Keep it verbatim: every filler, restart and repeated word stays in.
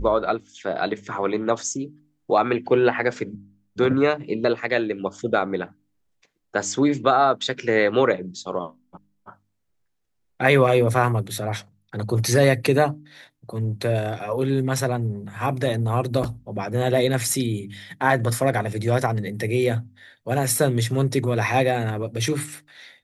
بقعد الف الف حوالين نفسي واعمل كل حاجه في الدنيا الا الحاجه اللي المفروض اعملها. تسويف بقى بشكل مرعب بصراحه. ايوه ايوه فاهمك بصراحه. انا كنت زيك كده. كنت آه، اقول مثلا هبدا النهارده وبعدين الاقي نفسي قاعد بتفرج على فيديوهات عن الانتاجيه، وانا اصلا مش منتج ولا حاجه. انا ب- بشوف